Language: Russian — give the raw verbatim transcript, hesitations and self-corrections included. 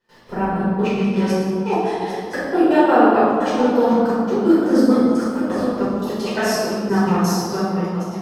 Правда, очень интересно. Ну, как бы я почему-то как бы выход из зоны комфорта, вот, сейчас на вас,